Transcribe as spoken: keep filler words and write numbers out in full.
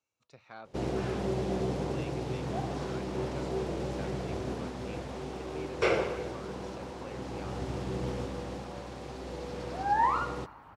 to have people playing and making it